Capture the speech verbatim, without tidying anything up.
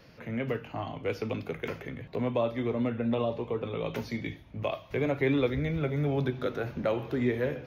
रखेंगे, बट हाँ वैसे बंद करके रखेंगे। तो मैं बात क्यों करूँ, मैं डंडा लाता हूँ, कर्टन लगाता हूँ, सीधी बात। लेकिन अकेले लगेंगे नहीं लगेंगे वो दिक्कत है। डाउट तो ये है